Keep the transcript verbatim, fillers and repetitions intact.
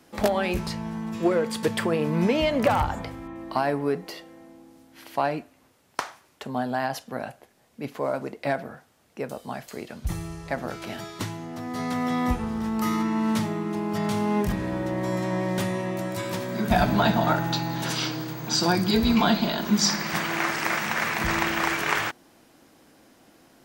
Point where it's between me and God, I would fight to my last breath before I would ever give up my freedom, ever again. You have my heart, so I give you my hands.